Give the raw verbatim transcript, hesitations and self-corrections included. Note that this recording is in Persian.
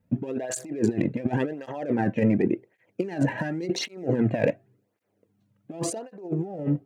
فوتبال دستی بذارید یا به همه نهار مجانی بدید. این از همه چی مهمتره. داستان دوم